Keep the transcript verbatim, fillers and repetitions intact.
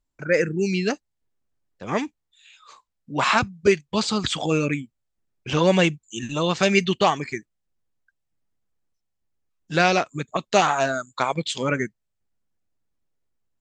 الراق الرومي ده، تمام، وحبه بصل صغيرين، اللي هو ما يب... اللي هو فاهم يدوا طعم كده. لا لا، متقطع آه، مكعبات صغيره جدا.